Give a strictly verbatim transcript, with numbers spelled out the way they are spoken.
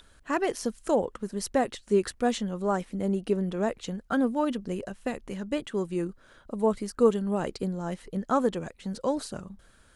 Habits of thought with respect to the expression of life in any given direction unavoidably affect the habitual view of what is good and right in life in other directions also.